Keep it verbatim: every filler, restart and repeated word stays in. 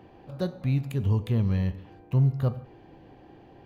तक प्रीत के धोखे में तुम कब